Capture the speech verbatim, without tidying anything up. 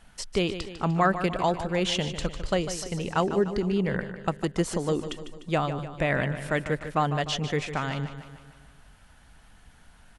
State a marked alteration took place in the outward demeanor of the dissolute young Baron Frederick von Metzengerstein.